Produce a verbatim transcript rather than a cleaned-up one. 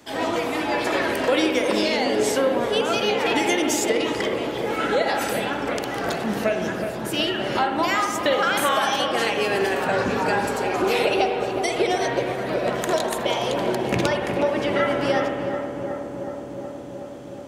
What are you getting? Yeah. So, you're getting steak? Yeah. I'm friendly. See? I'm now steak. I'm looking at you and then oh, you've got to take it. Yeah. You know that if Spain, like, what would you do to be on?